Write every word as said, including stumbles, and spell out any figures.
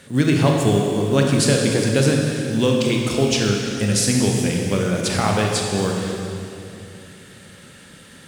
Really helpful, like you said, because it doesn't locate culture in a single thing, whether that's habits or